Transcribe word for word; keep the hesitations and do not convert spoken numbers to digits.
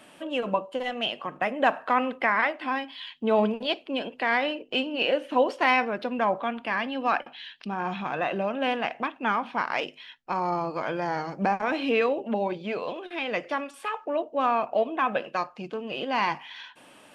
nhiều bậc cha mẹ còn đánh đập con cái thôi, nhồi nhét những cái ý nghĩa xấu xa vào trong đầu con cái như vậy, mà họ lại lớn lên lại bắt nó phải ờ, gọi là báo hiếu, bồi dưỡng hay là chăm sóc lúc ờ, ốm đau bệnh tật, thì tôi nghĩ là